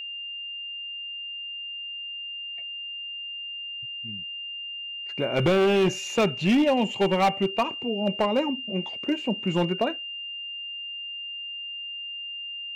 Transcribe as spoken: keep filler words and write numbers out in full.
C'est clair. Eh ben, si ça te dit, on se reverra plus tard pour en parler en- encore plus, en plus en détail.